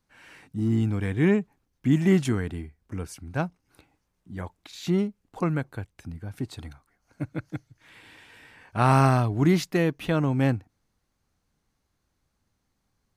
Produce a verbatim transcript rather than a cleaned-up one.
이 노래를 빌리 조엘이 불렀습니다. 역시 폴 맥카트니가 피처링하고요. 아, 우리 시대의 피아노맨